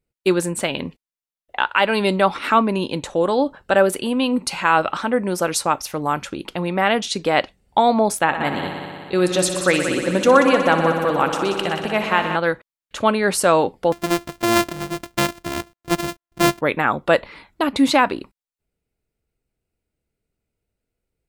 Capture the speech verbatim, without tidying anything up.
It was insane. I don't even know how many in total, but I was aiming to have one hundred newsletter swaps for launch week, and we managed to get almost that many. It was just crazy. The majority of them were for launch week, and I think I had another twenty or so both right now, but not too shabby.